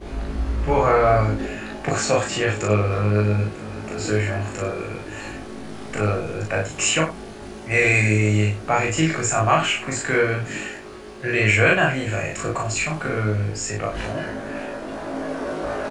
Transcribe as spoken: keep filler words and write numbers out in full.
pour, euh, pour sortir de, de ce genre de, de, d'addiction. Et paraît-il que ça marche, puisque les jeunes arrivent à être conscients que c'est pas bon.